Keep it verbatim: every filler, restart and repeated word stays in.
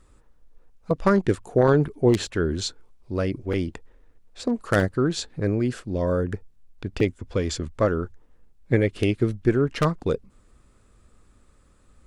a pint of corned oysters, light weight, some crackers and leaf lard to take the place of butter, and a cake of bitter chocolate.